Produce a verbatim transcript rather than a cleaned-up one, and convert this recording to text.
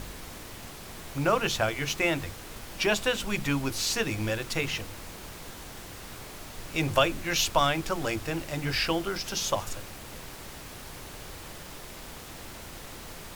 Notice how you're standing, just as we do with sitting meditation. Invite your spine to lengthen and your shoulders to soften.